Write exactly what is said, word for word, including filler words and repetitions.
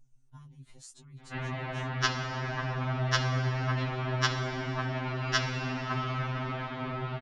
I leave history to judge.